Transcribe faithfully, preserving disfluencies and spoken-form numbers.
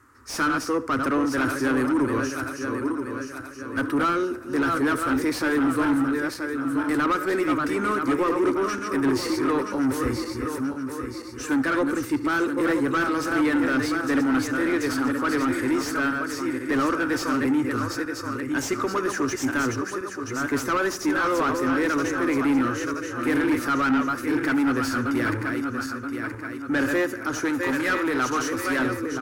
santo patrón de la ciudad de Burgos, natural de la ciudad francesa de Boulogne. El abad benedictino llegó a Burgos en el siglo once. Su encargo principal era llevar las leyendas del monasterio de San Juan Evangelista, de la Orden de San Benito, así como de su hospital, que estaba destinado a atender a los peregrinos que realizaban el Camino de Santiago. Merced a su encomiable labor social,